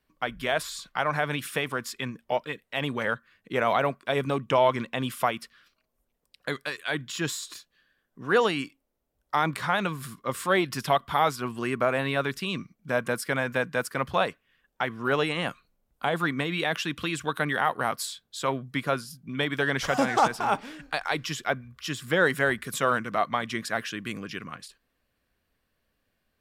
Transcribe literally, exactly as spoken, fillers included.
I guess. I don't have any favorites in, in anywhere. You know, I don't. I have no dog in any fight. I, I, I just really, I'm kind of afraid to talk positively about any other team that that's gonna that that's gonna play. I really am. Ivory, maybe actually please work on your out routes. So because maybe they're gonna shut down your system. I, I just I'm just very very concerned about my jinx actually being legitimized.